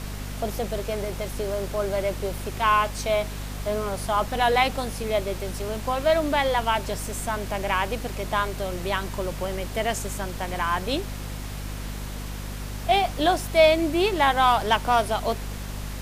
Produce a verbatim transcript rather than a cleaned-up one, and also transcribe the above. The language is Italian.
forse perché il detersivo in polvere è più efficace, non lo so, però lei consiglia il detersivo in polvere, un bel lavaggio a sessanta gradi, perché tanto il bianco lo puoi mettere a sessanta gradi, e lo stendi, la, ro la cosa